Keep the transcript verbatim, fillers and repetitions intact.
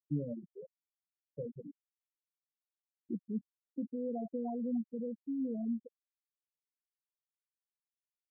siempre. Y si, si pudiera hacer algo parecido,